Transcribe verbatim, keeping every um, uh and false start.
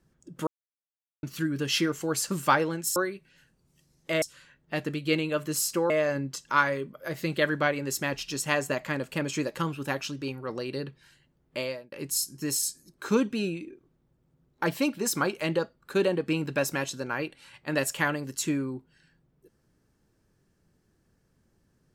through the sheer force of violence story and at the beginning of this story, and I I think everybody in this match just has that kind of chemistry that comes with actually being related, and it's this could be I think this might end up could end up being the best match of the night, and that's counting the two